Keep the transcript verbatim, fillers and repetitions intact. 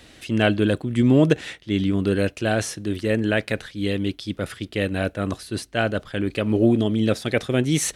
Finale de la Coupe du Monde, les Lions de l'Atlas deviennent la quatrième équipe africaine à atteindre ce stade après le Cameroun en mille neuf cent quatre-vingt-dix.